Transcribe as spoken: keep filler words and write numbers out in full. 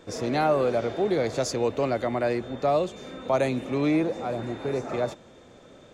El Senado de la República, que ya se votó en la Cámara de Diputados, para incluir a las mujeres que hayan